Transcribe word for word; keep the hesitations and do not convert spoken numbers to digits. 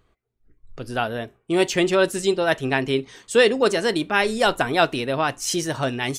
不知道对不对？因为全球的资金都在停看听，所以如果假设礼拜一要涨要跌的话，其实很难